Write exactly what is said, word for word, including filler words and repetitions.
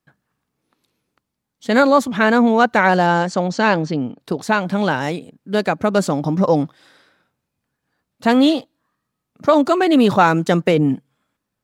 ฉะนั้นอัลเลาะห์ซุบฮานะฮูวะตะอาลาทรงสร้างสิ่งถูกสร้างทั้งหลายด้วยกับพระประสงค์ของพระองค์ทั้งนี้พระองค์ก็ไม่ได้มีความจำเป็น